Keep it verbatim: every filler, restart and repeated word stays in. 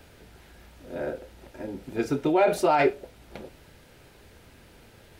Uh, and visit the website.